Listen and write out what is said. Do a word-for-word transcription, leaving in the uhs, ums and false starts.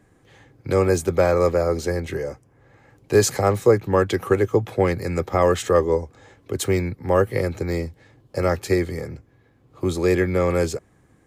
known as the Battle of Alexandria. This conflict marked a critical point in the power struggle between Mark Antony and Octavian, who was later known as